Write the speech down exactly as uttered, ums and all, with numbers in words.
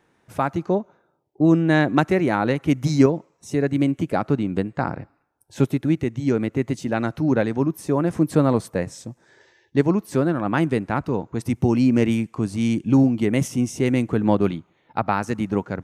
fatico un materiale che Dio si era dimenticato di inventare. Sostituite Dio e metteteci la natura, l'evoluzione, funziona lo stesso. L'evoluzione non ha mai inventato questi polimeri così lunghi e messi insieme in quel modo lì, a base di idrocarburi.